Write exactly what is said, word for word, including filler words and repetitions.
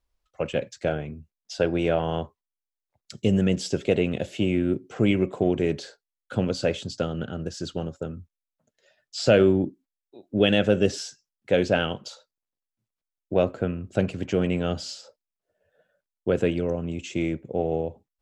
project going. So we are in the midst of getting a few pre-recorded conversations done, and this is one of them. So whenever this goes out, welcome. Thank you for joining us, whether you're on YouTube or